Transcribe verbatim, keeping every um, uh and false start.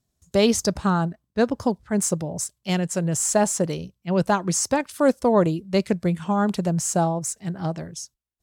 based upon biblical principles, and it's a necessity, and without respect for authority, they could bring harm to themselves and others.